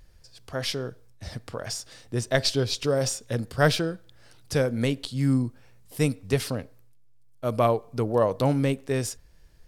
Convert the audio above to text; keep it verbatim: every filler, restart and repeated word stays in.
pressure, press, this extra stress and pressure to make you think different about the world. Don't make this